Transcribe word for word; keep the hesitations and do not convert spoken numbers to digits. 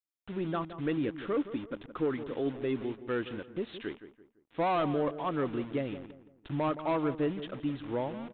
We not many a trophy, but according to old Mabel's version of history, far more honorably gained, to mark our revenge of these wrongs?